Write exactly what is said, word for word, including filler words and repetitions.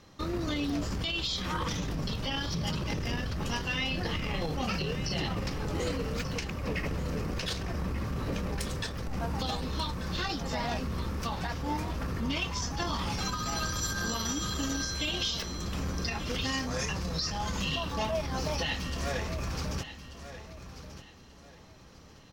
Online station. Kita dari kakak pakai handphone aja. Gonghok Haizai, Gongfu, next stop. Guangfu Station. Kapulan Amusal di Guangfu.